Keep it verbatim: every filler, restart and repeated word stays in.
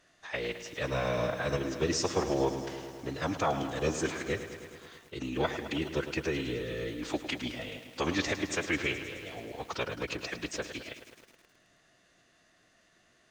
حياتي. انا انا بالنسبه لي السفر هو من امتع ومن ألذ الحاجات اللي الواحد بيقدر كده ي- يفك بيها يعني. طب انت بتحبي تسافري فين يعني، او اكتر اماكن بتحبي تسافريها يعني؟